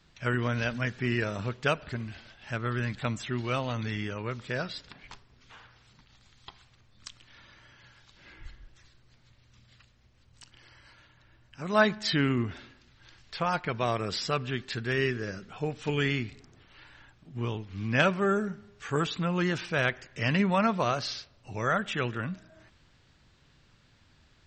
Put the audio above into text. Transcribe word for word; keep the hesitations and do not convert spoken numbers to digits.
Everyone that might be uh, hooked up can have everything come through well on the uh, webcast. I would like to talk about a subject today that hopefully will never personally affect any one of us or our children.